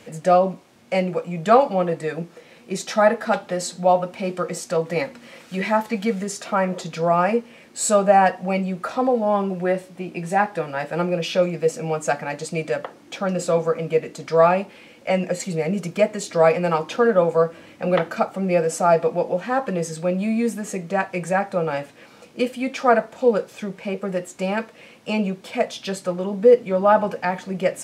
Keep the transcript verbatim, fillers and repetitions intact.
It's dull, and what you don't want to do is try to cut this while the paper is still damp. You have to give this time to dry so that when you come along with the X-Acto knife, and I'm going to show you this in one second, I just need to turn this over and get it to dry, and excuse me, I need to get this dry, and then I'll turn it over, I'm going to cut from the other side, but what will happen is, is when you use this X-Acto knife, if you try to pull it through paper that's damp and you catch just a little bit, you're liable to actually get